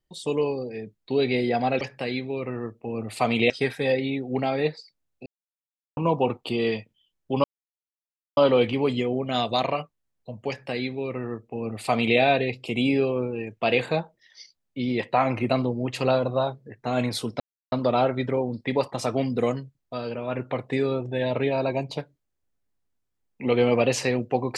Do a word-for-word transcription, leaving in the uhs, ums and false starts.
Solo eh, tuve que llamar al hasta ahí por, por familiar jefe ahí una vez, uno porque uno de los equipos llevó una barra compuesta ahí por, por familiares, queridos, eh, pareja, y estaban gritando mucho, la verdad, estaban insultando al árbitro, un tipo hasta sacó un dron para grabar el partido desde arriba de la cancha, lo que me parece un poco